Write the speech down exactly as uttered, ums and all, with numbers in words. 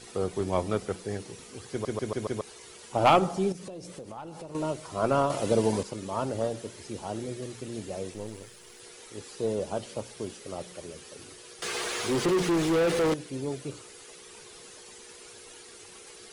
कोई मुआवनत करते हैं तो उसके बाद हराम चीज़ का इस्तेमाल करना, खाना, अगर वो मुसलमान हैं तो किसी हाल में भी उनके लिए जायज़ नहीं है। उससे हर शख्स को इज्तनाब करना चाहिए। दूसरी चीज़ ये है कि उन चीज़ों की